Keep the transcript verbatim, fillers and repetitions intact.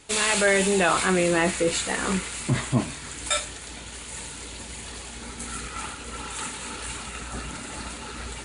My bird and don't, I mean my fish down.